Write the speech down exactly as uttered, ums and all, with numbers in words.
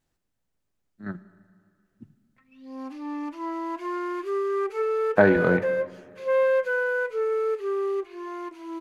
مم. ايوه ايوه.